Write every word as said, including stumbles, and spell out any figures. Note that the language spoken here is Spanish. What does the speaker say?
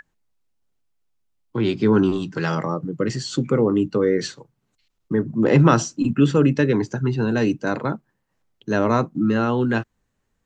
Oye, qué bonito, la verdad. Me parece súper bonito eso. Me- es más, incluso ahorita que me estás mencionando la guitarra, la verdad me ha dado una